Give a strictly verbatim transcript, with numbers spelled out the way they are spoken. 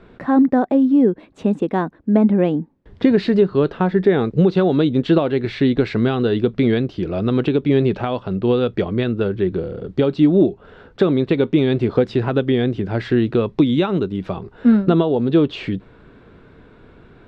com dot a u 前斜杠 mentoring。这个试剂盒它是这样，目前我们已经知道这个是一个什么样的一个病原体了。那么这个病原体它有很多的表面的这个标记物，证明这个病原体和其他的病原体它是一个不一样的地方。嗯，那么我们就取